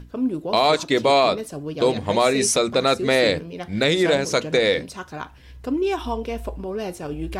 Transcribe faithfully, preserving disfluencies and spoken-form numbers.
आज के बाद तुम हमारी सल्तनत में नहीं रह सकते।咁呢一項嘅服務咧就預計